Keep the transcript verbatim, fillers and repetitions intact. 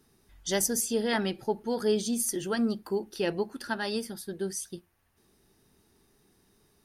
J'associerai à mes propos Régis Juanico qui a beaucoup travaillé sur ce dossier.